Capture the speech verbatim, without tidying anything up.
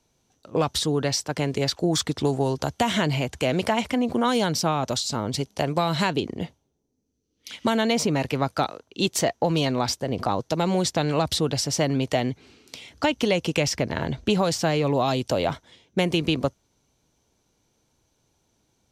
lapsuudesta, kenties kuusikymmentäluvulta tähän hetkeen, mikä ehkä niin kuin ajan saatossa on sitten vaan hävinnyt? Mä annan esimerkin vaikka itse omien lasteni kautta. Mä muistan lapsuudessa sen, miten kaikki leikki keskenään. Pihoissa ei ollut aitoja. Mentiin pimpot